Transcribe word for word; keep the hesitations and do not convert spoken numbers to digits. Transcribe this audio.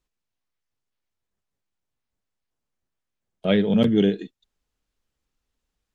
Hayır, ona göre